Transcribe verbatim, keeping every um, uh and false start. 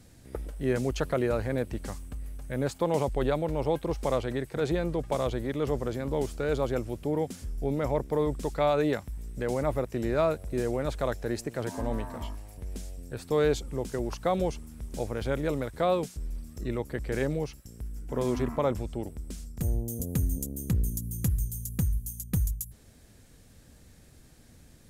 y de mucha calidad genética. En esto nos apoyamos nosotros para seguir creciendo, para seguirles ofreciendo a ustedes hacia el futuro un mejor producto cada día, de buena fertilidad y de buenas características económicas. Esto es lo que buscamos ofrecerle al mercado y lo que queremos producir para el futuro.